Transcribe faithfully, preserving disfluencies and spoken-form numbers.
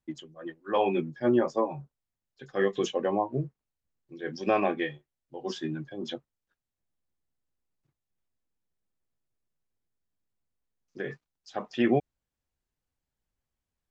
좀 많이 올라오는 편이어서 이제 가격도 저렴하고 이제 무난하게 먹을 수 있는 편이죠. 네, 잡히고